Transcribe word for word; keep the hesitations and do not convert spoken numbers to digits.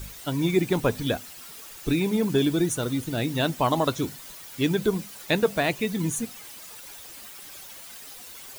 അംഗീകരിക്കാൻ പറ്റില്ല. Premium delivery സർവീസിനായി ഞാൻ പണമടച്ചു, എന്നിട്ടും എന്റെ പാക്കേജ് മിസ്സിംഗ്.